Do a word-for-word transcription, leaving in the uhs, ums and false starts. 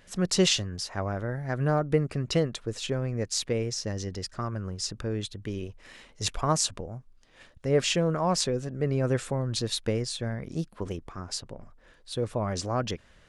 Mathematicians, however, have not been content with showing that space, as it is commonly supposed to be, is possible. They have shown also that many other forms of space are equally possible, so far as logic.